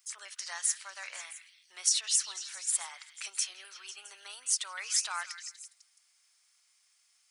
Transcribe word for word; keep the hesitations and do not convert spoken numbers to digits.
lifted us further in, Mister Swinford said. Continue reading the main story. Start.